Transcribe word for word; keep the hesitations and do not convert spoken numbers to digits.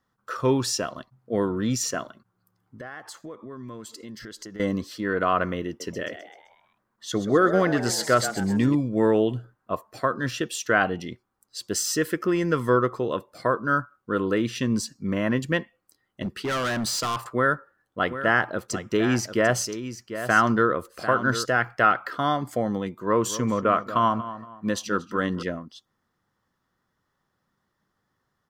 co-selling or reselling. That's what we're most interested in here at Automated today. So, so we're, we're going to discuss, discuss the new world of partnership strategy, specifically in the vertical of partner relations management and P R M software like Where, that of today's, like that guest, of today's guest, founder of partner stack dot com, formerly grow sumo dot com, Mister Bryn Jones.